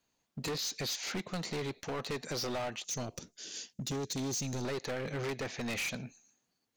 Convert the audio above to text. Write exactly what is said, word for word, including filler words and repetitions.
This is frequently reported as a large drop, due to using a later redefinition.